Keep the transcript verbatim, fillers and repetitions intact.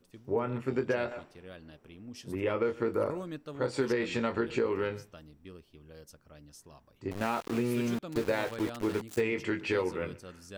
one for the death, the other for the preservation of her children, did not lean to that which would have saved her children,